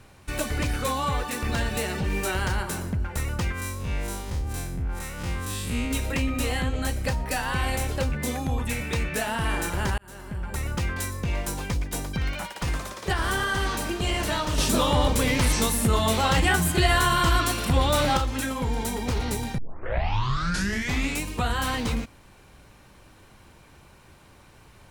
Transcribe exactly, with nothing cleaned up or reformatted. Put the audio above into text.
То приходит мгновенно, непременно какая-то будет беда. Так не должно быть, но снова я взгляд твой ловлю и по ним